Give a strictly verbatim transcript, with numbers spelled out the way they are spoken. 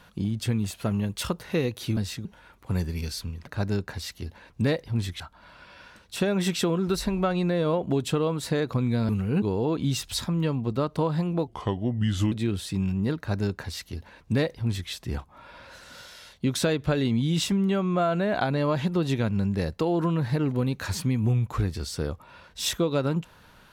이천이십삼 년 첫 해의 기원식을 보내드리겠습니다. 가득하시길. 네, 형식 씨. 최영식 씨, 오늘도 생방이네요. 모처럼 새해 건강한 운을 이십삼 년보다 더 행복하고 미소 지을 수 있는 일 가득하시길. 네, 형식 씨도요. 육사이팔 님, 이십 년 만에 아내와 해돋이 갔는데 떠오르는 해를 보니 가슴이 뭉클해졌어요. 식어가던